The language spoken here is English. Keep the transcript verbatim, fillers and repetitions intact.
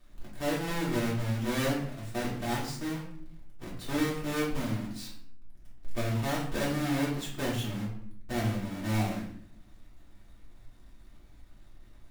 Cardinal would enjoy a fight vastly with two or three opponents, but a half-dozen more discretion better than valor.